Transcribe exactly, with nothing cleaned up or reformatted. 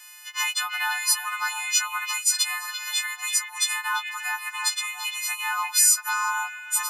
Hey Gemini's, what am I usual? What am I suggest? Literally makes a bullshit up without having to do anything else. Um,